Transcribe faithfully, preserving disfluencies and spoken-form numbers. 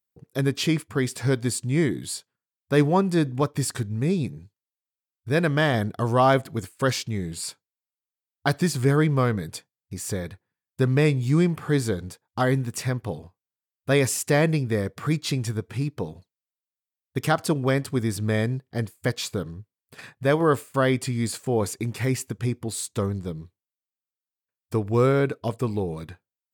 and the chief priest heard this news. They wondered what this could mean. Then a man arrived with fresh news. "At this very moment," he said, "the men you imprisoned are in the temple. They are standing there preaching to the people." The captain went with his men and fetched them. They were afraid to use force in case the people stoned them. The word of the Lord.